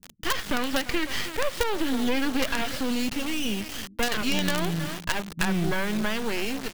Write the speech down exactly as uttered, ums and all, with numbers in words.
that sounds like a, that sounds a little bit absolute to me. But, you know, I've, I've learned my ways.